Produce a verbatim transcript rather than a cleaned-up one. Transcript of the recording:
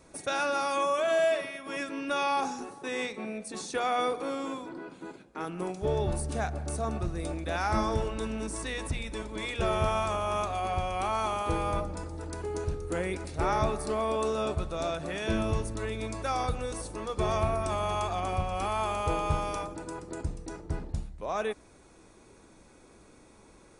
Fell away with nothing to show, and the walls kept tumbling down in the city that we love. Great clouds roll over the hills, bringing darkness from above. But it